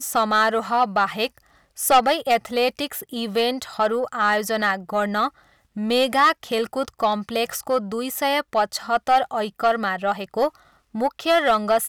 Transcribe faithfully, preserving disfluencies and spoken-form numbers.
समारोहबाहेक सबै एथलेटिक्स इभेन्टहरू आयोजना गर्न मेगा खेलकुद कम्प्लेक्सको दुई सय पचहत्तर ऐकरमा रहेको मुख्य रङ्गस्थल